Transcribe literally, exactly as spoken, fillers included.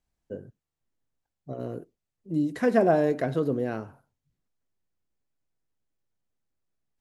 嗯，呃，你看下来感受怎么样？